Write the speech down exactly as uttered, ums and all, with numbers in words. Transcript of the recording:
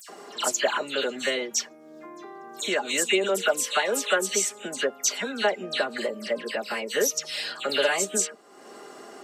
aus der anderen Welt. Ja, wir sehen uns am zweiundzwanzigsten September in Dublin, wenn du dabei bist, und reisen